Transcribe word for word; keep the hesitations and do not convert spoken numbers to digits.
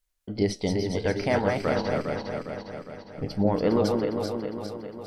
distance with our camera frame. It's more. It looks. It looks. It looks.